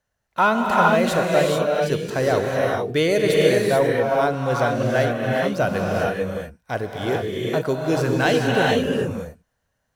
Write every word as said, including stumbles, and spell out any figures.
आं थांनाय सप्तानि जोबथायाव बे रेस्टुरेन्टाव आं मोजां मोननाय ओंखाम जादोंमोन आरो बियो आंखौ गोजोननाय होदोंमोन।